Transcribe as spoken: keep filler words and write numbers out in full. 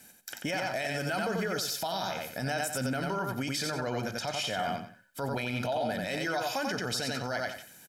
Yeah, yeah and, and the, the number, number here is five, and that's, that's the, the number of weeks in a row with a touchdown for Wayne Gallman. And you're one hundred percent correct.